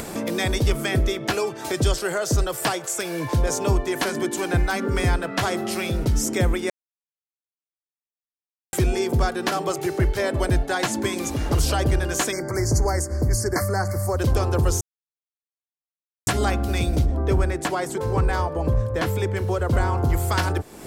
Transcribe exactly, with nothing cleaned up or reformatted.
In any event, they blew, they just rehearsing the fight scene. There's no difference between a nightmare and a pipe dream. Scary. If you leave by the numbers, be prepared when the dice spins. I'm striking in the same place twice. You see the flash before the thunderous lightning. Doing it twice with one album, then flipping both around, you find it.